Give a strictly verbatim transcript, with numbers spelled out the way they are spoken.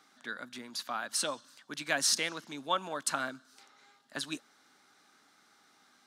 of James five. So would you guys stand with me one more time as we